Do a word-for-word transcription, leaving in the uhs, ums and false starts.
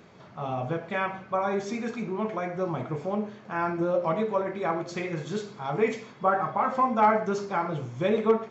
uh, webcam, but I seriously do not like the microphone, and the audio quality I would say is just average. But apart from that, this cam is very good.